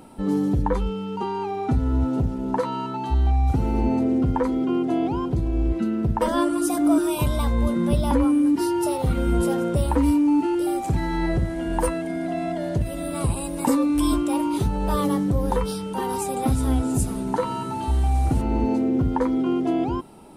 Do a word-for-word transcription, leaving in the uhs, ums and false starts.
Vamos a coger la pulpa y la vamos a echar en un sartén y en la, en la boquita para poder para hacer la salsa.